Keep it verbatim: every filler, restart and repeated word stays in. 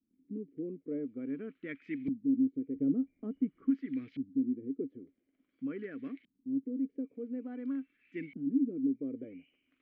आफ्नो फोन प्रयोग गरेर ट्याक्सी बुक गर्न सकेकामा अति खुसी महसुस गरिरहेको छु। मैले अब अटो रिक्सा खोज्ने बारेमा चिन्ता नै गर्नु पर्दैन।